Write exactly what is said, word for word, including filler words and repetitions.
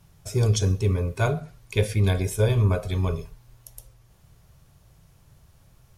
Una relación sentimental que finalizó en matrimonio.